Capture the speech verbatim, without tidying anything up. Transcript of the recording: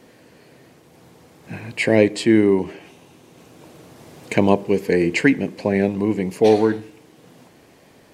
uh, try to come up with a treatment plan moving forward.